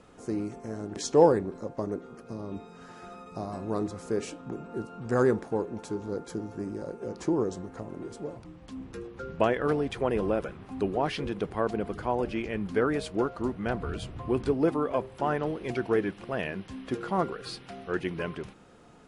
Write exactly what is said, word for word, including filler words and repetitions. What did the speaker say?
and restoring abundant um, uh, runs of fish is very important to the, to the uh, uh, tourism economy as well. By early twenty eleven, the Washington Department of Ecology and various work group members will deliver a final integrated plan to Congress, urging them to